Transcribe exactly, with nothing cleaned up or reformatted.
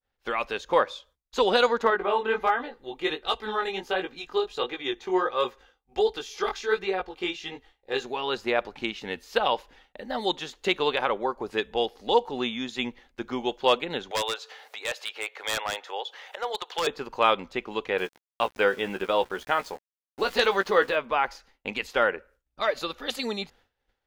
throughout this course. So we'll head over to our development environment. We'll get it up and running inside of Eclipse. I'll give you a tour of both the structure of the application as well as the application itself, and then we'll just take a look at how to work with it both locally using the Google plugin as well as the S D K command line tools, and then we'll deploy it to the cloud and take a look at it up there in the developer's console. Let's head over to our dev box and get started. All right, so the first thing we need